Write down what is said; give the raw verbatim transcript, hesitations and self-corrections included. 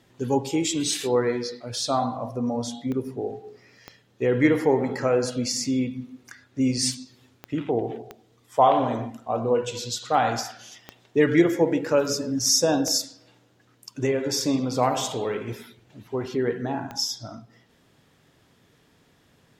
The vocation stories are some of the most beautiful. They are beautiful because we see these people following our Lord Jesus Christ. They're beautiful because, in a sense, they are the same as our story if, if we're here at Mass. Uh,